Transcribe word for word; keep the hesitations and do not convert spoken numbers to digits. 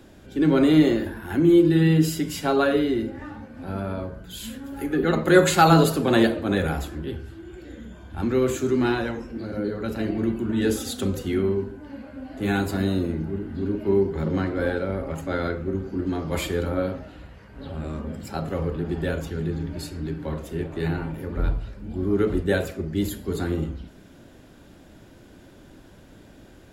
किनभने हामीले शिक्षालाई एकदम एउटा प्रयोगशाला जस्तो बनाइ बनाइरहेको छौँ कि हाम्रो सुरुमा एउटा चाहिँ गुरुकुलीय सिस्टम थियो। त्यहाँ चाहिँ गुरु गुरुको घरमा गएर अथवा गुरुकुलमा बसेर छात्रहरूले विद्यार्थीहरूले जुन किसिमले पढ्थे त्यहाँ एउटा गुरु र विद्यार्थीको बीचको चाहिँ